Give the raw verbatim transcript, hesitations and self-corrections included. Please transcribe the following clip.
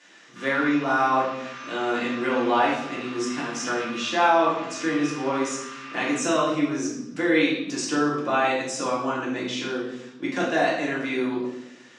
very loud uh, in real life, and he was kind of starting to shout and strain his voice, and I could tell he was very disturbed by it, and so I wanted to make sure we cut that interview